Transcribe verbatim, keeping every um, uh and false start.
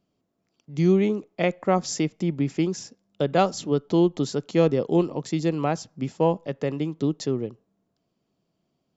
during aircraft safety briefings adults were told to secure their own oxygen mask before attending to children